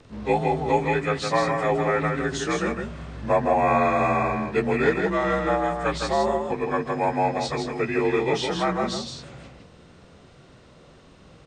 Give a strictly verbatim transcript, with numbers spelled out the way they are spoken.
doble calzada una de las direcciones. Vamos a demoler una de las calzadas, por lo tanto vamos a pasar un periodo de dos semanas